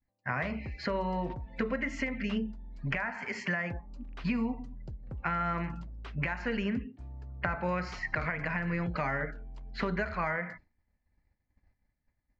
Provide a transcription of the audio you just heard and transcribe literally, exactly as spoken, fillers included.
Okay? So, to put it simply, gas is like you, um, gasoline, tapos kakargahan mo yung car. So, the car